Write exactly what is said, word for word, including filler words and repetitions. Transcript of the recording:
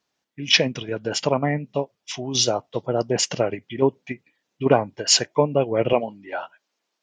Il centro di addestramento fu usato per addestrare i piloti durante Seconda guerra mondiale.